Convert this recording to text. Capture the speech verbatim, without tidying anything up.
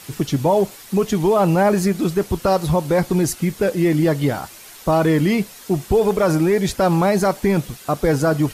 O futebol motivou a análise dos deputados Roberto Mesquita e Eli Aguiar. Para Eli, o povo brasileiro está mais atento, apesar de o